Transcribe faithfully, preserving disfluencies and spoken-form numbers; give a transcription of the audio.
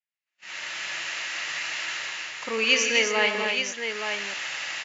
Круизный лайнер.